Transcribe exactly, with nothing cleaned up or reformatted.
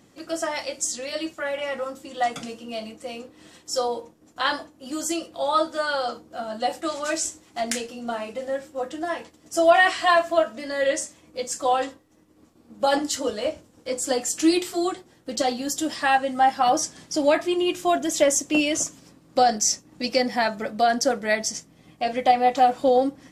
because I, it's really Friday, I don't feel like making anything. So I'm using all the uh, leftovers and making my dinner for tonight. So what I have for dinner is, it's called bun chole. It's like street food which I used to have in my house. So what we need for this recipe is buns. We can have buns or breads every time at our home.